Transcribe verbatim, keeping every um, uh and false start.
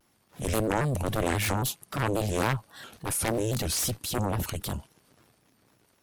Il est membre de l'Agence Cornelia, la famille de Scipion l'Africain.